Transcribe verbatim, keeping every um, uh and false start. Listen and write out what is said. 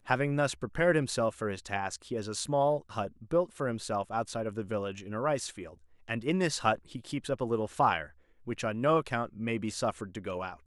Having thus prepared himself for his task, he has a small hut built for himself outside of the village in a rice field, and in this hut he keeps up a little fire, which on no account may be suffered to go out.